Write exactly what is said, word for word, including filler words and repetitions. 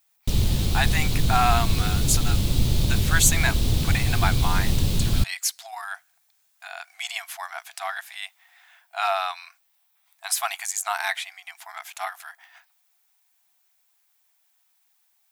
I think, um, so the, the first thing that put it into my mind to really explore uh, medium format photography, um, and it's funny because he's not actually a medium format photographer.